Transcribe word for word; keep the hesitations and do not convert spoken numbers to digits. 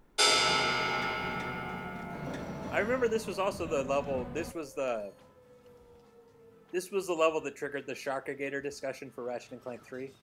I remember this was also the level, this was the, this was the level that triggered the Sharkagator discussion for Ratchet and Clank three.